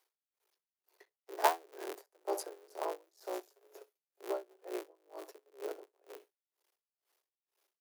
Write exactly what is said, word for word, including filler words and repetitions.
And that meant the button was always something that when anyone wanted it the other way.